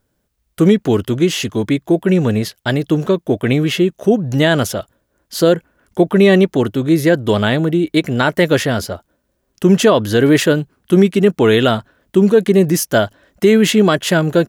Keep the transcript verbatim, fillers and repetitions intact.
तुमी पोर्तुगीज शिकोवपी कोंकणी मनीस आनी तुमकां कोंकणीविशीं खूब ज्ञान आसा. सर, कोंकणी आनी पोर्तुगीज ह्या दोनांयमदीं एक नातें कशें आसा. तुमचें ऑब्जर्वेशन, तुमी कितें पळयलां, तुमकां कितें दिसता, तेविशीं मातशें आमकां